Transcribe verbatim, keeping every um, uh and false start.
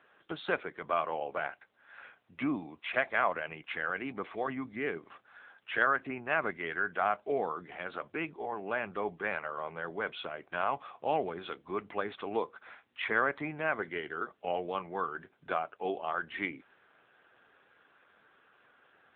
specific about all that. Do check out any charity before you give. charity navigator dot org has a big Orlando banner on their website now, always a good place to look. charity navigator, all one word, dot org.